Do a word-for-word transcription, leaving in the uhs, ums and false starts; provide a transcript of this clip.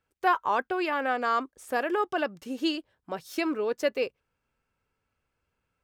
मुक्त-आटोयानानां सरलोपलब्धिः मह्यं रोचते।